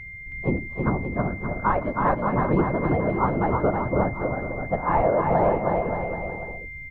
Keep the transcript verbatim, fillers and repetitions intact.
I just happened recently on my foot that I was like,